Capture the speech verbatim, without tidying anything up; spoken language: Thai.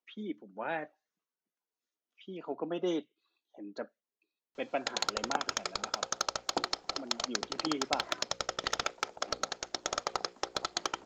พี่ผมว่าพี่เขาก็ไม่ได้เห็นจะเป็นปัญหาอะไรมากขนาดนั้นนะครับมันอยู่ที่พี่หรือเปล่า